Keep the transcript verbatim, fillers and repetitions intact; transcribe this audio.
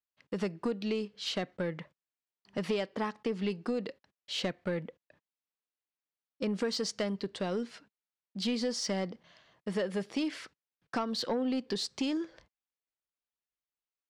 the goodly shepherd, the attractively good shepherd. In verses ten to twelve, Jesus said that the thief comes only to steal,